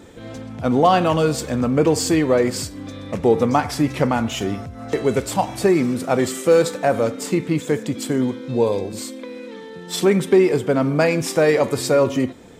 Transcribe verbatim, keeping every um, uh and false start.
And line honours in the Middle Sea race aboard the Maxi Comanche, with the top teams at his first ever T P fifty-two Worlds. Slingsby has been a mainstay of the SailGP